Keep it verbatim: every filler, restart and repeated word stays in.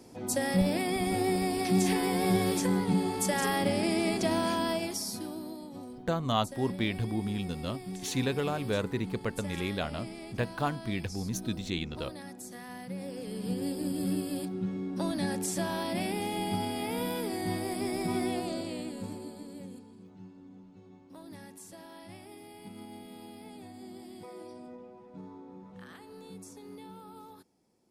നാഗ്പൂർ പീഠഭൂമിയിൽ നിന്ന് ശിലകളാൽ വേർതിരിക്കപ്പെട്ട നിലയിലാണ് ഡക്കാൻ പീഠഭൂമി സ്ഥിതി ചെയ്യുന്നത്.